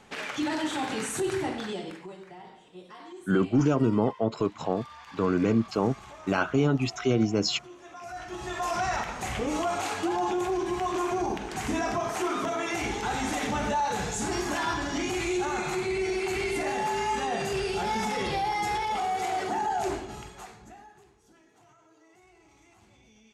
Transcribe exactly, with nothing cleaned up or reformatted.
qui va nous chanter Sweet Family avec Gwendal et Alice. Le gouvernement entreprend, dans le même temps, la réindustrialisation.